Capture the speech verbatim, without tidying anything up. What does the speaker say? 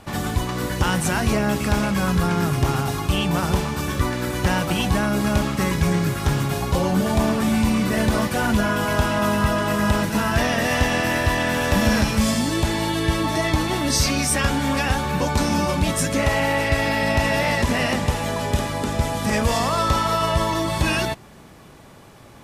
鮮やかなまま今旅立ってゆく思い出の彼方へ天使さんが僕を見つけて手を